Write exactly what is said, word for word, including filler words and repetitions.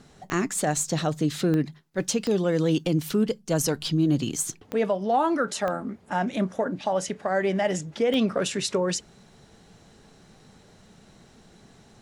access to healthy food, particularly in food desert communities. We have a longer term um, important policy priority, and that is getting grocery stores